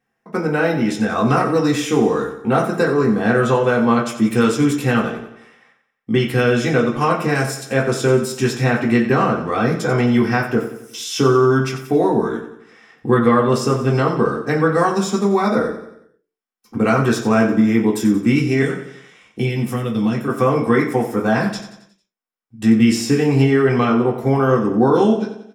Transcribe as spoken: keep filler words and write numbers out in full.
Up in the nineties now, I'm not really sure. Not that that really matters all that much, because who's counting? Because, you know, the podcast episodes just have to get done, right? I mean, you have to surge forward, regardless of the number and regardless of the weather. But I'm just glad to be able to be here in front of the microphone, grateful for that. To be sitting here in my little corner of the world,